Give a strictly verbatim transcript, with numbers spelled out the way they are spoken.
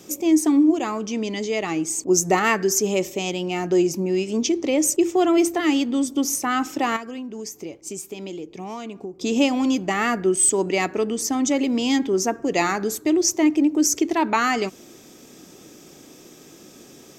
Extensão Rural de Minas Gerais. Os dados se referem a dois mil e vinte e três e foram extraídos do Safra Agroindústria, sistema eletrônico que reúne dados sobre a produção de alimentos apurados pelos técnicos que trabalham